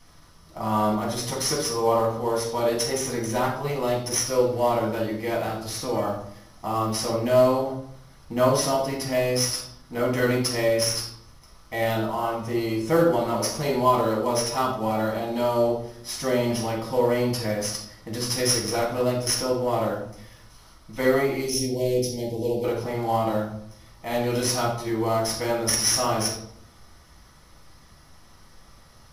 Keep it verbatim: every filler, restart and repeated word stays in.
Um, I just took sips of the water, of course, but it tasted exactly like distilled water that you get at the store. Um, so no, no salty taste, no dirty taste, and on the third one that was clean water, it was tap water, and no strange like chlorine taste. It just tastes exactly like distilled water. Very easy way to make a little bit of clean water, and you'll just have to uh, expand this to size.